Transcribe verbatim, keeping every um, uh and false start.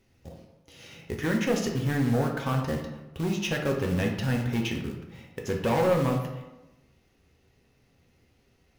If you're interested in hearing more content, please check out the Nighttime Patriot Group. It's a dollar a month